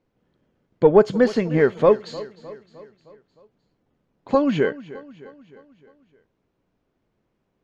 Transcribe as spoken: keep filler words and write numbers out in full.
But what's missing here, folks? Closure.